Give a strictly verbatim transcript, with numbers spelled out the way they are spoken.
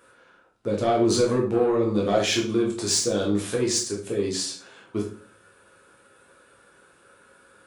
that I was ever born, that I should live to stand face to face with